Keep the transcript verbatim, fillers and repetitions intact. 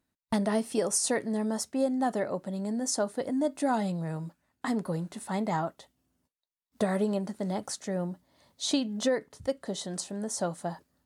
And I feel certain there must be another opening in the sofa in the drawing-room. I'm going to find out." Darting into the next room, she jerked the cushions from the sofa,